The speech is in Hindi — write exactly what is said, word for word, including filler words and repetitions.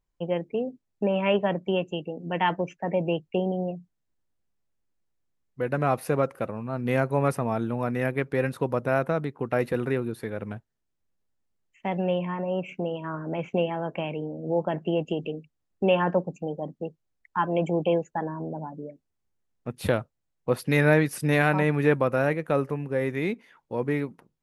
नहीं करती। नेहा ही करती है चीटिंग, बट आप उसका तो देखते ही नहीं है। बेटा मैं आपसे बात कर रहा हूँ ना, नेहा को मैं संभाल लूंगा। नेहा के पेरेंट्स को बताया था, अभी कुटाई चल रही होगी उसके घर में। सर नेहा नहीं, स्नेहा, मैं स्नेहा का कह रही हूँ, वो करती है चीटिंग। नेहा तो कुछ नहीं करती। आपने झूठे उसका नाम लगा दिया। अच्छा। और स्नेहा भी, स्नेहा ने और मुझे बताया कि कल तुम गई थी, वो भी